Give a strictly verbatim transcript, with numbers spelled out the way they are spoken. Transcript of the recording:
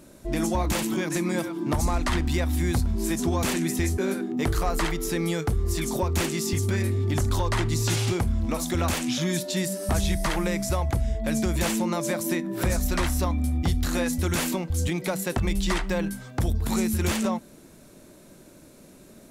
Des lois, construire des murs, normal que les pierres fusent. C'est toi, c'est lui, c'est eux, écrase et vite c'est mieux. S'ils croient que t'es dissipé, ils te croquent d'ici peu. Lorsque la justice agit pour l'exemple, elle devient son inversé, verse le sang. Il te reste le son d'une cassette, mais qui est-elle pour presser le temps?